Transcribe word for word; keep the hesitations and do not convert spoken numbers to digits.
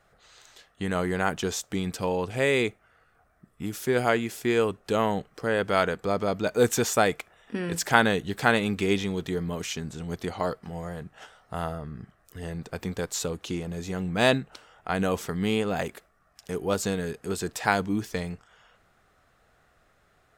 You know, you're not just being told, hey, you feel how you feel, don't pray about it, blah, blah, blah. It's just like, mm. it's kind of, you're kind of engaging with your emotions and with your heart more. And, um, and I think that's so key. And as young men, I know for me, like, it wasn't a, it was a taboo thing